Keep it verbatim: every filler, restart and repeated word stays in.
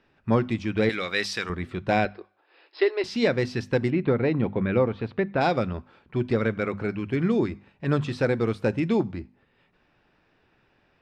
molti giudei lo avessero rifiutato. Se il Messia avesse stabilito il regno come loro si aspettavano, tutti avrebbero creduto in lui e non ci sarebbero stati dubbi.